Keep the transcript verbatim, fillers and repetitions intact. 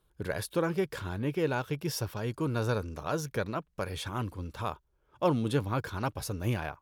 Restaurant کے کھانے کے علاقے کی صفائی کو نظر انداز کرنا پریشان کن تھا اور مجھے وہاں کھانا پسند نہیں آیا۔